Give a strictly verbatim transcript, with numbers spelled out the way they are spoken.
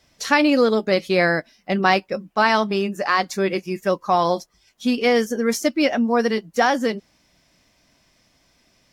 tiny little bit here. And Mike, by all means, add to it if you feel called. He is the recipient of more than a dozen